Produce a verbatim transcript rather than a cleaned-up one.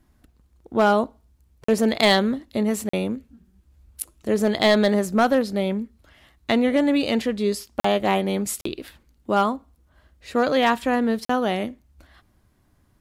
Well, there's an M in his name. There's an M in his mother's name. And you're going to be introduced by a guy named Steve. Well, shortly after I moved to L A,